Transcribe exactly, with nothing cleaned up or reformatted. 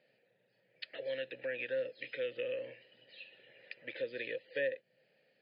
I wanted to bring it up because uh, because of the effect